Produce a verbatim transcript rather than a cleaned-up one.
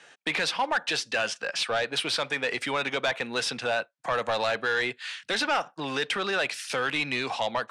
because Hallmark just does this, right? This was something that if you wanted to go back and listen to that part of our library, there's about literally like thirty new Hallmark